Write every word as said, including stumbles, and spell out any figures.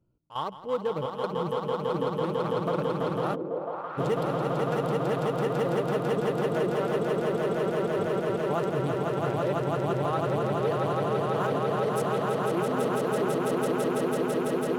आपको जब मुझे